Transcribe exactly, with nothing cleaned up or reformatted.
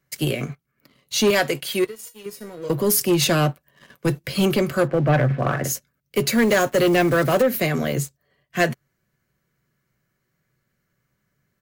skiing. She had the cutest skis from a local ski shop with pink and purple butterflies. It turned out that a number of other families had